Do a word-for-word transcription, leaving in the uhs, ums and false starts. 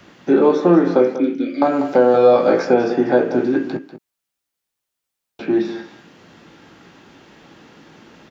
It also reflected the unparalleled access he had to the countries.